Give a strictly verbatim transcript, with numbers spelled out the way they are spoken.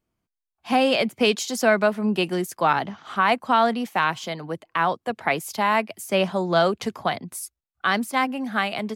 Hey, it's Paige DeSorbo from Giggly Squad. High quality fashion without the price tag. Say hello to Quince. I'm snagging high-end